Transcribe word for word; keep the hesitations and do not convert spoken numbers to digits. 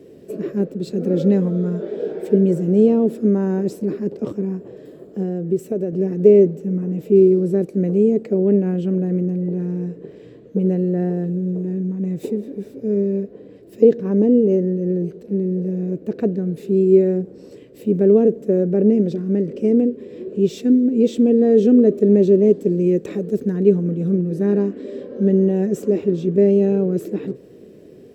إصلاحات باش أدرجناهم في الميزانية، وفما إصلاحات أخرى بصدد الإعداد معنا في وزارة المالية. كونا جملة من ال من ال معنا في فريق عمل للتقدم في في بلورة برنامج عمل كامل يشمل جملة المجالات اللي تحدثنا عليهم اللي هم الوزارة، من إصلاح الجباية وإصلاح